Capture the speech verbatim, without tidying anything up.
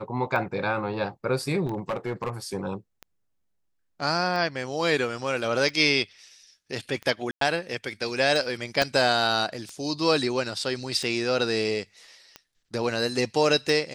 como canterano ya, pero sí jugó un partido profesional. Ay, me muero, me muero. La verdad que espectacular, espectacular. Eh, Me encanta el fútbol y bueno, soy muy seguidor de, de, bueno, del deporte